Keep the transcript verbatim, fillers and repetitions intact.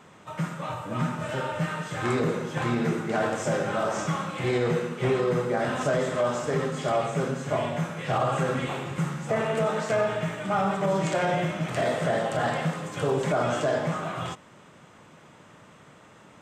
Heel, heel, behind side thrust. Heel, heel, behind side thrust. In Charleston, strong. Charleston. Step, drop, step. Pound, step. Back, back, back. Coast down, step.